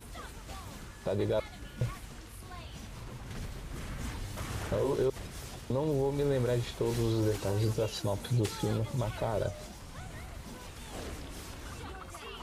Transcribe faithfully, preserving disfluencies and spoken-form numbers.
Tá ligado? Eu, eu não vou me lembrar de todos os detalhes da sinopse do filme, mas cara,